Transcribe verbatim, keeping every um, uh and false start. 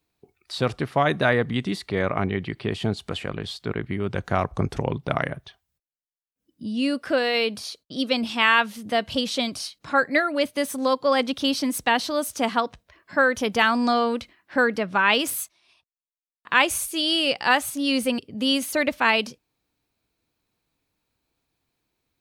Certified diabetes care and education specialists to review the carb-controlled diet. You could even have the patient partner with this local education specialist to help her to download her device. I see us using these certified